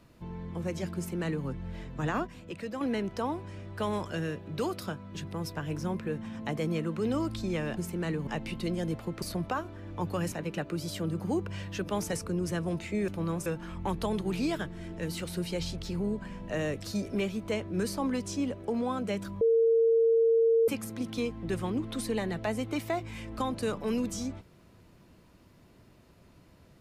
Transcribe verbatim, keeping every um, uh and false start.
On va dire que c'est malheureux. Voilà. Et que dans le même temps, quand euh, d'autres, je pense par exemple à Daniel Obono, qui, euh, c'est malheureux, a pu tenir des propos qui ne sont pas en cohérence avec la position du groupe. Je pense à ce que nous avons pu tendance, euh, entendre ou lire euh, sur Sophia Chikirou, euh, qui méritait, me semble-t-il, au moins d'être expliqué devant nous. Tout cela n'a pas été fait. Quand euh, on nous dit